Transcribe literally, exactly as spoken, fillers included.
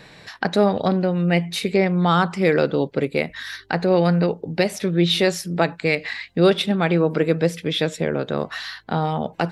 ಅಥವಾ ಒಂದು ಮೆಚ್ಚುಗೆ ಮಾತು ಹೇಳೋದು ಒಬ್ಬರಿಗೆ, ಅಥವಾ ಒಂದು ಬೆಸ್ಟ್ ವಿಶಸ್ ಬಗ್ಗೆ ಯೋಚನೆ ಮಾಡಿ ಒಬ್ಬರಿಗೆ ಬೆಸ್ಟ್ ವಿಶಸ್ ಹೇಳೋದು,